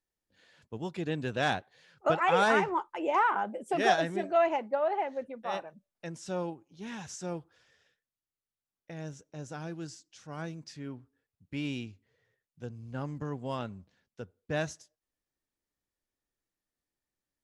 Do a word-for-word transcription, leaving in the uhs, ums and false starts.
But we'll get into that. But well, I, I, I want, yeah. So, yeah, go, I mean, so go ahead, go ahead with your bottom. And, and so, yeah, so as, as I was trying to be the number one, the best